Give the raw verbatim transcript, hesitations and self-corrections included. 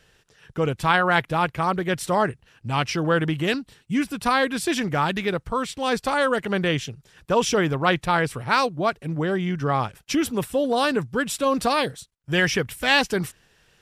Go to Tire Rack dot com to get started. Not sure where to begin? Use the Tire Decision Guide to get a personalized tire recommendation. They'll show you the right tires for how, what, and where you drive. Choose from the full line of Bridgestone tires. They're shipped fast and